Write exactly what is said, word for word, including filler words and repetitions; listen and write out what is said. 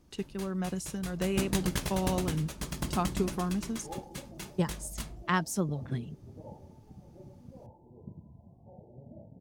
particular medicine, are they able to call and talk to a pharmacist? Yes, absolutely.